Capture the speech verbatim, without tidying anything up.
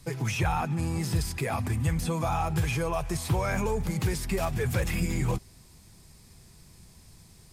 Už žádný zisky, aby Němcová držela ty svoje hloupý pisky, aby vedchýho